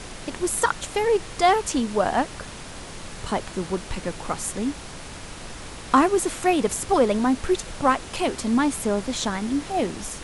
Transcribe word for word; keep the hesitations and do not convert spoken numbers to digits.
It was such very dirty work, piped the woodpecker crossly. I was afraid of spoiling my pretty bright coat and my silver shining hose.